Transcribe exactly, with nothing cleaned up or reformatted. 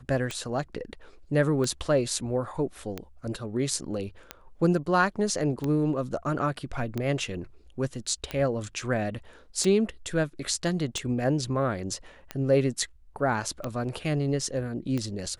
better selected. Never was place more hopeful until recently, when the blackness and gloom of the unoccupied mansion, with its tale of dread, seemed to have extended to men's minds and laid its grasp of uncanniness and uneasiness